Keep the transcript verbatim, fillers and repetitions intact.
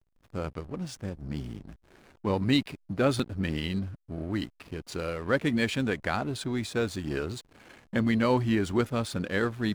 Uh, but what does that mean? Well, meek doesn't mean weak. It's a recognition that God is who he says he is, and we know he is with us in every